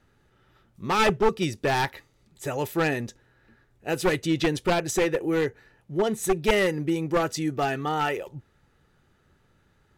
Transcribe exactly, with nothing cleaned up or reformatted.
MyBookie's back. Tell a friend. That's right, D J's proud to say that we're once again being brought to you by My